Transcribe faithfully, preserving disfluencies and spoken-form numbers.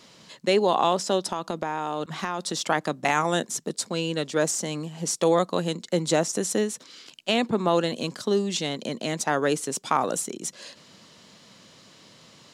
They will also talk about how to strike a balance between addressing historical in- injustices and promoting inclusion in anti-racist policies.